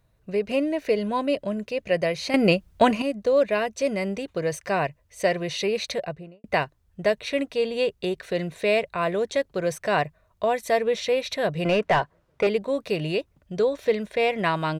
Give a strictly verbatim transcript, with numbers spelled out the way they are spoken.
विभिन्न फिल्मों में उनके प्रदर्शन ने उन्हें दो राज्य नंदी पुरस्कार, सर्वश्रेष्ठ अभिनेता, दक्षिण के लिए एक फिल्मफेयर आलोचक पुरस्कार और सर्वश्रेष्ठ अभिनेता, तेलुगु के लिए दो फिल्मफेयर नामांकन